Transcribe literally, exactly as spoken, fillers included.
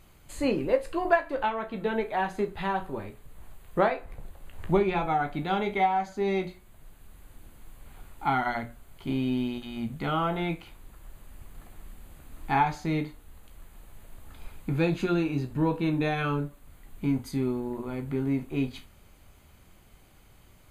see, let's go back to arachidonic acid pathway, right? Where you have arachidonic acid, arachidonic acid eventually is broken down into, I believe, H